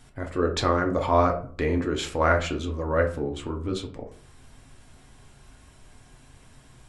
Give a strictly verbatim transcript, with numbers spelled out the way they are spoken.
After a time, the hot, dangerous flashes of the rifles were visible.